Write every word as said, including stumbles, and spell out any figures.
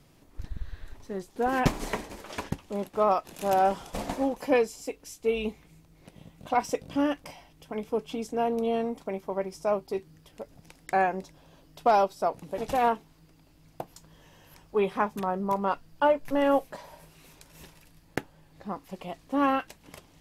So there's that. We've got the Walker's sixty classic pack, twenty-four cheese and onion, twenty-four ready salted, and twelve salt and vinegar. We have my Mama oat milk, can't forget that.